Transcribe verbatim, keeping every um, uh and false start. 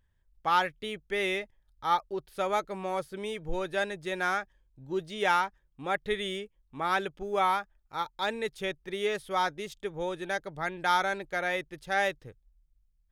Party पेय आ उत्सवक मौसमी भोजन जेना गुजिया, मठरी, मालपुआ आ अन्य क्षेत्रीय स्वादिष्ट भोजनक भण्डारण करैत छथि।